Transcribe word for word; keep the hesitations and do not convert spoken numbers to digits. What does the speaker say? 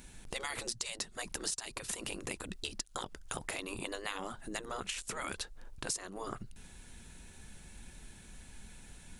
The Americans did make the mistake of thinking they could eat up Al Caney in an hour and then march through it to San Juan.